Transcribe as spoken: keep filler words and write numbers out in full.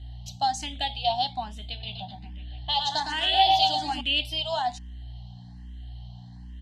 Percent का दिया है पॉजिटिव रिटर्न। आज का हाई है ज़ीरो पॉइंट एट ज़ीरो। आज